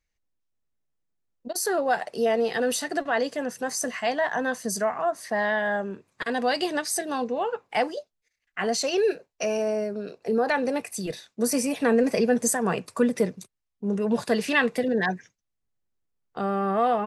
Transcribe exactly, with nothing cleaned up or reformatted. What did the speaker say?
بص، هو يعني انا مش هكدب عليك، انا في نفس الحاله، انا في زراعه، فانا بواجه نفس الموضوع قوي. علشان آم، المواد عندنا كتير. بص يا سيدي، احنا عندنا تقريبا تسع مواد كل ترم، بيبقوا مختلفين عن الترم اللي قبله. اه.